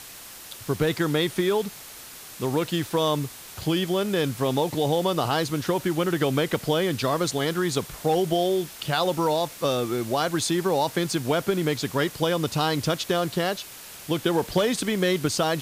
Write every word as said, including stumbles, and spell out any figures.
For Baker Mayfield, the rookie from Cleveland and from Oklahoma, and the Heisman Trophy winner, to go make a play. And Jarvis Landry's a Pro Bowl caliber off uh, wide receiver, offensive weapon. He makes a great play on the tying touchdown catch. Look, there were plays to be made besides